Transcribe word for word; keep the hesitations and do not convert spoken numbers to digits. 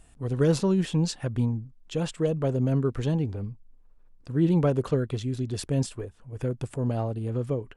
where the resolutions have been just read by the member presenting them, the reading by the clerk is usually dispensed with, without the formality of a vote.